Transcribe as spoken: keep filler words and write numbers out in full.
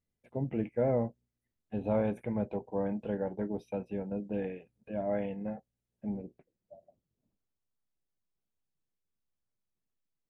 Es complicado. Esa vez que me tocó entregar degustaciones de, de avena en el...